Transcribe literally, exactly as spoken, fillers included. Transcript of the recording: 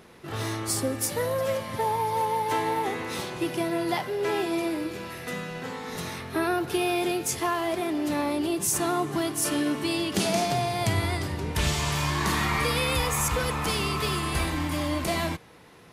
So tell me when you're gonna let me in. I'm getting tired and I need somewhere to begin. This could be the